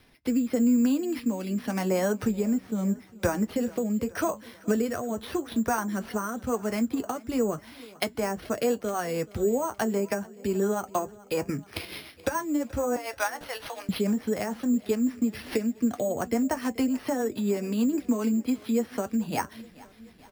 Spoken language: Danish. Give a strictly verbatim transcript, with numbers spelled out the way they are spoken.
Det viser en ny meningsmåling, som er lavet på hjemmesiden børnetelefonen punktum d k, hvor lidt over tusind børn har svaret på, hvordan de oplever, at deres forældre bruger og lægger billeder op af dem. Børnene på børnetelefonens hjemmeside er sådan i gennemsnit femten år, og dem, der har deltaget i meningsmålingen, de siger sådan her.